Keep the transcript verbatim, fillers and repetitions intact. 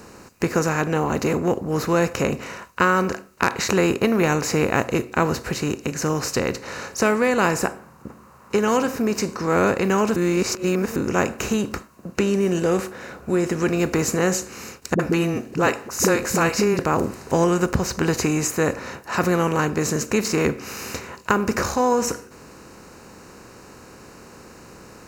because I had no idea what was working. And actually, in reality, I, I was pretty exhausted. So I realised that in order for me to grow, in order for me to like keep being in love with running a business and being like so excited about all of the possibilities that having an online business gives you, and because